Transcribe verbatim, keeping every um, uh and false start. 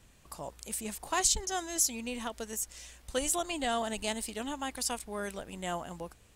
call. If you have questions on this or you need help with this, please let me know. And again, if you don't have Microsoft Word, let me know and we'll